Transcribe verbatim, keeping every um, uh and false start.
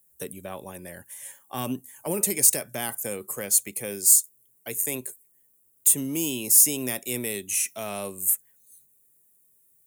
that you've outlined there. Um, I want to take a step back, though, Chris, because I think, to me, seeing that image of